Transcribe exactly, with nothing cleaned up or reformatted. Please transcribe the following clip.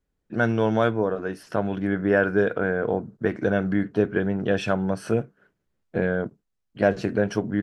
Ben normal bu arada İstanbul gibi bir yerde e, o beklenen büyük depremin yaşanması e, gerçekten çok büyük